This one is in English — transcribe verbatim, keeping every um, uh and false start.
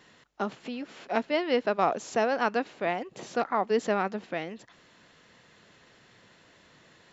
a few f- I've been with about seven other friends. So out of these seven other friends,